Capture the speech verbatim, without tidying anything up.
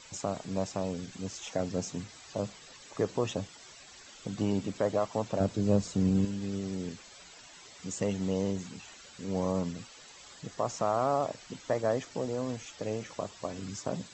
nessa, nessa, nesses casos assim, sabe? Porque, poxa, de, de pegar contratos assim de, de seis meses, um ano, e passar e pegar e escolher uns três, quatro países, sabe?